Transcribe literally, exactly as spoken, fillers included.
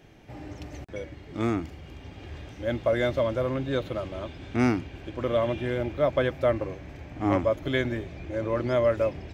నేను పదిహేను సంవత్సరాల నుంచి చేస్తున్నా. ఇప్పుడు రామకి అప్ప చెప్తా అంటారు బతుకులేంది, నేను రోడ్డు మీద పడ్డాం.